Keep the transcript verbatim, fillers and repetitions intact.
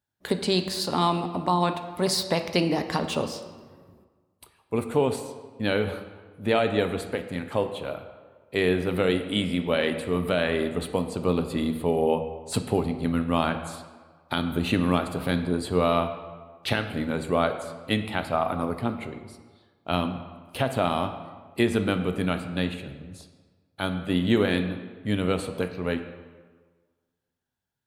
critiques um, about respecting their cultures? Well, of course, you know, the idea of respecting a culture is a very easy way to evade responsibility for supporting human rights and the human rights defenders who are championing those rights in Qatar and other countries. Um, Qatar is a member of the United Nations and the U N Universal Declaration